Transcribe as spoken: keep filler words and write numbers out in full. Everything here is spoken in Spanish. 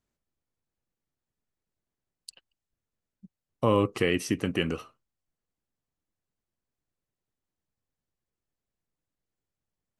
Ok, sí te entiendo.